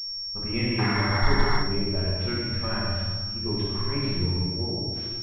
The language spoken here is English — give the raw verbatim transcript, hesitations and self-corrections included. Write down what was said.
But the Indians are perfectly that at certain times he goes crazy over wolves.